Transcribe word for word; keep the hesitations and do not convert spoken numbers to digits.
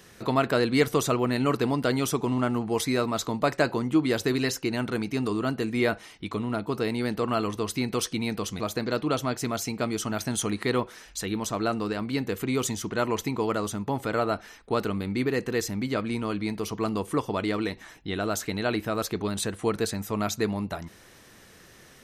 La comarca del Bierzo, salvo en el norte montañoso, con una nubosidad más compacta, con lluvias débiles que irán remitiendo durante el día y con una cota de nieve en torno a los doscientos a quinientos metros. Las temperaturas máximas sin cambios son ascenso ligero. Seguimos hablando de ambiente frío sin superar los cinco grados en Ponferrada, cuatro en Bembibre, tres en Villablino, el viento soplando flojo variable y heladas generalizadas que pueden ser fuertes en zonas de montaña.